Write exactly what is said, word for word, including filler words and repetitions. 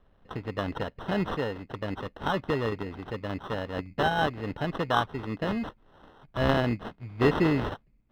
is a bunch of punches, it's a bunch of calculators, it's a bunch of like dogs and puncher boxes and things. And this is